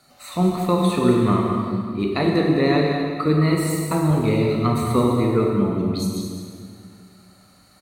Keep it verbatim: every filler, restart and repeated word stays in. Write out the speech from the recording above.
Francfort-sur-le-Main et Heidelberg connaissent avant-guerre un fort développement de mystique.